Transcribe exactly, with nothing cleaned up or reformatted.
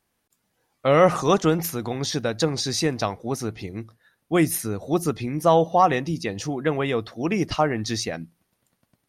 而核准此公示的正是县长胡子平，为此胡子平遭花莲地检处认为有图利他人之嫌。